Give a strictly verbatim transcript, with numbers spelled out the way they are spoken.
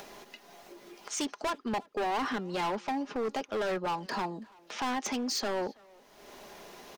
接骨木果含有豐富的類黃酮、花青素